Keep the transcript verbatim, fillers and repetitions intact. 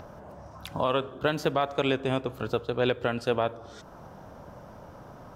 और फ्रंट से बात कर लेते हैं। तो फिर सबसे पहले फ्रंट से बात